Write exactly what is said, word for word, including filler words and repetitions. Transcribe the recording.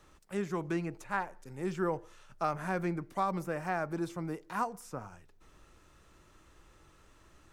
Israel being attacked and Israel um, having the problems they have. It is from the outside.